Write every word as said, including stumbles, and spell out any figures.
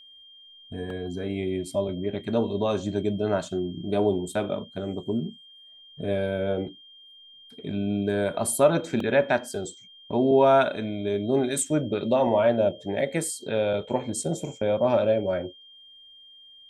آه، زي صالة كبيرة كده، والإضاءة شديدة جدا عشان جو المسابقة والكلام ده كله. آه، اللي أثرت في القراية بتاعت السنسور هو اللون الأسود بإضاءة معينة بتنعكس، آه، تروح للسنسور فيراها قراية معينة.